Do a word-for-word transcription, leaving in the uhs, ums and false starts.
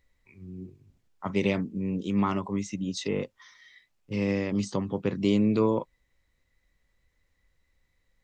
mhmm, avere, mhmm, in mano, come si dice, ehm, mi sto un po' perdendo.